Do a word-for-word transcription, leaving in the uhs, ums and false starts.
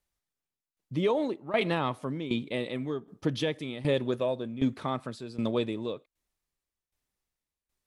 The only right now for me, and, and we're projecting ahead with all the new conferences and the way they look.